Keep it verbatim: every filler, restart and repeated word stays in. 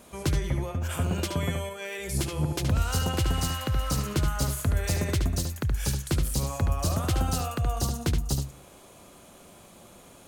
where you are. I know you're waiting, so I'm not afraid to fall.